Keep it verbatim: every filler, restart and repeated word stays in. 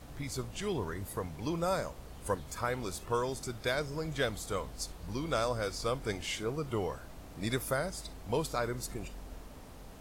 Piece of jewelry from Blue Nile. From timeless pearls to dazzling gemstones, Blue Nile has something she'll adore. Need it fast? Most items can